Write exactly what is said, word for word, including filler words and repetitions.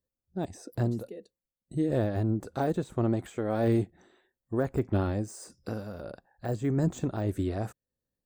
Nice. And which is good. Yeah, and I just want to make sure I recognize, uh, as you mentioned I V F,